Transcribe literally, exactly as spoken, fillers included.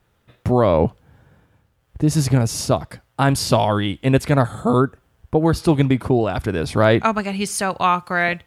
bro, this is going to suck. I'm sorry. And it's going to hurt, but we're still going to be cool after this, right? Oh my God, he's so awkward.